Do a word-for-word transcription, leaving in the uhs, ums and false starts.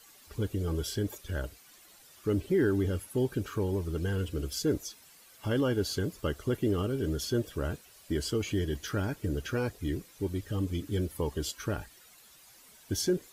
clicking on the Synth tab. From here, we have full control over the management of synths. Highlight a synth by clicking on it in the synth rack. The associated track in the track view will become the in-focus track. The synth